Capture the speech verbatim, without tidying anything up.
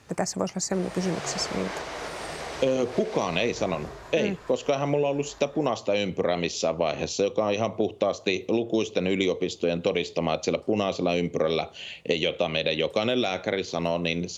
Ja tässä voisi olla sellainen kysymyksessä niitä. Öö, kukaan ei sanonut. Ei, mm. koska eihän mulla ollut sitä punaista ympyrää missään vaiheessa, joka on ihan puhtaasti lukuisten yliopistojen todistama, että siellä punaisella ympyrällä, jota meidän jokainen lääkäri sanoo, niin